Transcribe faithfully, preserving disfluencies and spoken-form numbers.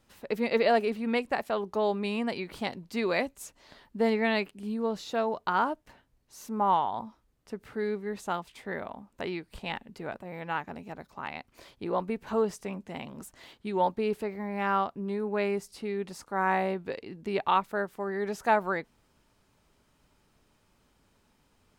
if you if, like if you make that failed goal mean that you can't do it, then you're gonna you will show up small to prove yourself true that you can't do it, that you're not going to get a client. You won't be posting things. You won't be figuring out new ways to describe the offer for your discovery.